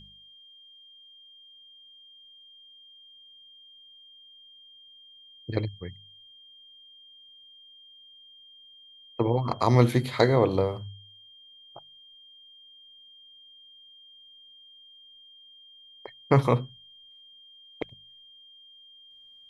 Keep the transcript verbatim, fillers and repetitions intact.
يا لهوي. طب هو عمل فيك حاجة ولا؟